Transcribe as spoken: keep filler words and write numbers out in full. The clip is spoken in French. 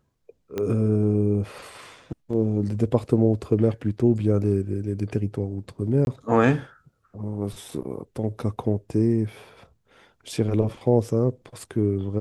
Euh, euh, les départements outre-mer plutôt, ou bien les, les- les- les territoires outre-mer. Ouais. Euh, s- Tant qu'à compter, je dirais la France, hein, parce que